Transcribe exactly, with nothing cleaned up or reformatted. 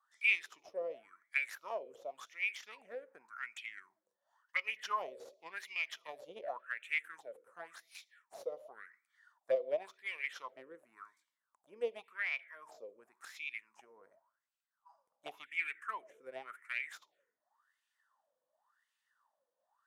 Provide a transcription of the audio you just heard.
is to try you, as though some strange thing happened unto you. But rejoice, inasmuch as ye are partakers of Christ's suffering, that when his glory shall be revealed, ye may be glad also with exceeding joy. If ye be reproached for the name of Christ,